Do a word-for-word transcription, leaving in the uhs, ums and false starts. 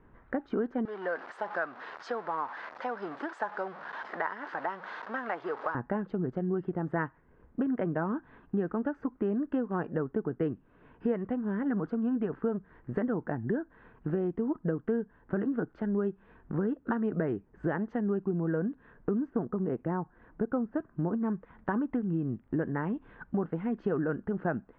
Các chuỗi chăn nuôi lợn, gia cầm, trâu bò theo hình thức gia công đã và đang mang lại hiệu quả cao cho người chăn nuôi khi tham gia. Bên cạnh đó, nhờ công tác xúc tiến kêu gọi đầu tư của tỉnh, hiện Thanh Hóa là một trong những địa phương dẫn đầu cả nước về thu hút đầu tư vào lĩnh vực chăn nuôi với ba mươi bảy dự án chăn nuôi quy mô lớn, ứng dụng công nghệ cao với công suất mỗi năm tám mươi tư nghìn lợn nái, một phẩy hai triệu lợn thương phẩm.